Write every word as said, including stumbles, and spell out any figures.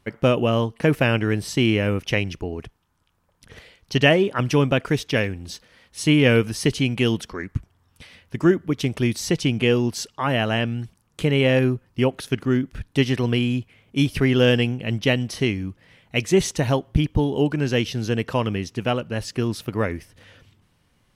Eric Birtwell, co-founder and C E O of Changeboard. Today, I'm joined by Chris Jones, C E O of the City and Guilds Group. The group, which includes City and Guilds, I L M, Kineo, the Oxford Group, Digital Me, E three Learning and Gen two, exists to help people, organisations and economies develop their skills for growth.